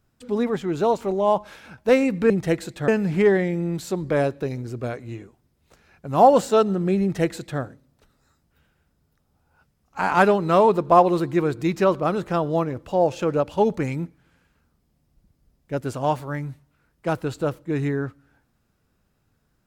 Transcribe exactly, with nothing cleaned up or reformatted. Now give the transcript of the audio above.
believers who are zealous for the law, they've been takes a turn, been hearing some bad things about you. And all of a sudden the meeting takes a turn. I, I don't know, the Bible doesn't give us details, but I'm just kind of wondering if Paul showed up hoping, got this offering, got this stuff good here,